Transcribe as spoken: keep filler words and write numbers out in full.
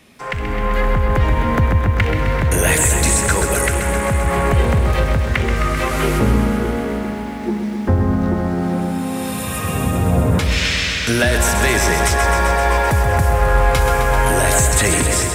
Let's discover. Let's visit. Let's taste.